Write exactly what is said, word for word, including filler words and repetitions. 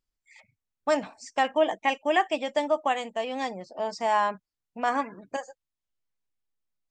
Bueno, calcula, calcula que yo tengo cuarenta y un años, o sea, más o- entonces,